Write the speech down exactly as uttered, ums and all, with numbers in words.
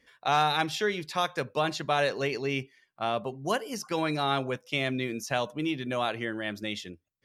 Uh, I'm sure you've talked a bunch about it lately, uh, but what is going on with Cam Newton's health? We need to know out here in Rams Nation.